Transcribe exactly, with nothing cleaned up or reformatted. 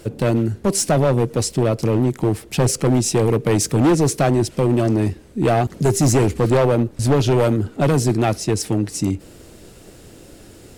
ten podstawowy postulat rolników przez Komisję Europejską nie zostanie spełniony. Ja decyzję już podjąłem, złożyłem rezygnację z funkcji.